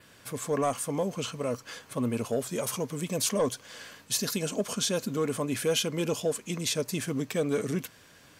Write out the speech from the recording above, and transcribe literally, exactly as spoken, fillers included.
Voor, voor laag vermogensgebruik van de Middelgolf die afgelopen weekend sloot. De stichting is opgezet door de van diverse Middelgolf-initiatieven bekende Ruud